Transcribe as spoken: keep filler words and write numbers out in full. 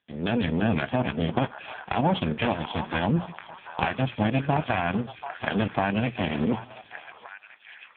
Many men are telling me, but I wasn't jealous of them. I just waited my time, and it finally came.